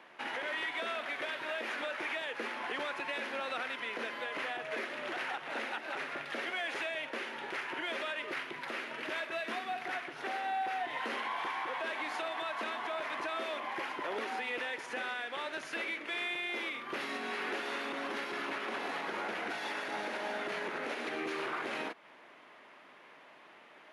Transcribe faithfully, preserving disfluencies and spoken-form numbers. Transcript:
There you go. Congratulations once again. He wants to dance with all the honeybees. That's fantastic. Come here, Shane. Come here, buddy. Congratulations. One more time for Shane. Well, thank you so much. I'm Joey Fatone. And we'll see you next time on The Singing Bee.